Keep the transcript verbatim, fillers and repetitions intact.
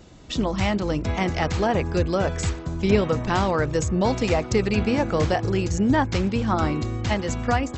exceptional handling, and athletic good looks. Feel the power of this multi-activity vehicle that leaves nothing behind and is priced